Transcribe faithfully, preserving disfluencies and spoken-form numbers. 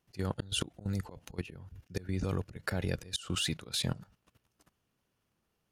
convirtió en su único apoyo debido a lo precaria de su situación.